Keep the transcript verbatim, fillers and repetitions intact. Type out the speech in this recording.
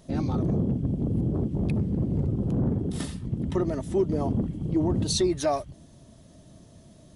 Ham Put them in a food mill. You work the seeds out.